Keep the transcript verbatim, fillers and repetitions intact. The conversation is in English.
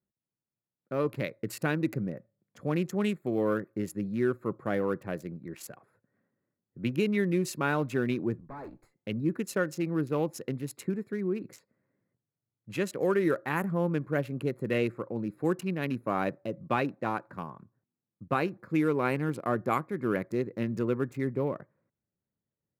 Okay, it's time to commit. twenty twenty-four is the year for prioritizing yourself. Begin your new smile journey with Bite, and you could start seeing results in just two to three weeks. Just order your at-home impression kit today for only fourteen ninety-five at byte dot com. Bite clear liners are doctor-directed and delivered to your door.